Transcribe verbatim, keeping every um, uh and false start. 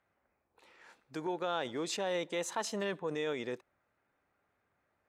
느고가 요시야에게 사신을 보내어 이르되